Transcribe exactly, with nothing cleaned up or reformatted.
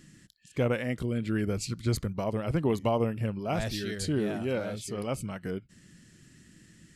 He's got an ankle injury that's just been bothering. I think it was bothering him last, last year, year too. Yeah, yeah so year. That's not good.